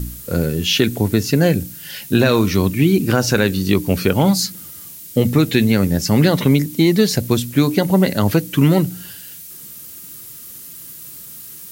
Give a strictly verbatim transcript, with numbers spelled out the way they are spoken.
euh, chez le professionnel. Là, aujourd'hui, grâce à la visioconférence, on peut tenir une assemblée entre midi et deux. Ça pose plus aucun problème. Et en fait, tout le monde...